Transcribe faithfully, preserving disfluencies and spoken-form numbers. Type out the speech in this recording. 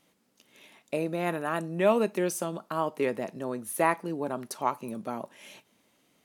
Amen. And I know that there's some out there that know exactly what I'm talking about.